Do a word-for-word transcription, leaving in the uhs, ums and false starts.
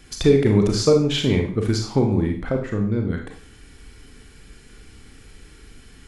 taken with a sudden shame of his homely patronymic.